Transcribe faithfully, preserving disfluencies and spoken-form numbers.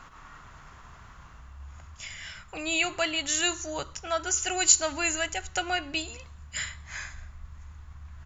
У нее болит живот надо срочно вызвать автомобиль